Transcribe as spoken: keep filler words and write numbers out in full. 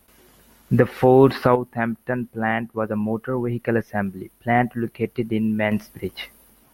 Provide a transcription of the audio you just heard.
The Ford Southampton plant was a motor vehicle assembly plant located in Mansbridge.